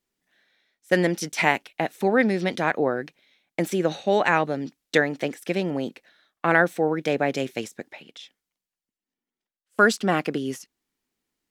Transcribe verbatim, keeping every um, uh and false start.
Send them to tech at forward movement dot org and see the whole album during Thanksgiving week on our Forward Day by Day Facebook page. First Maccabees,